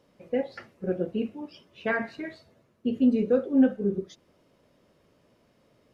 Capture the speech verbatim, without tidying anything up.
projectes, prototipus, xarxes i fins i tot una producció.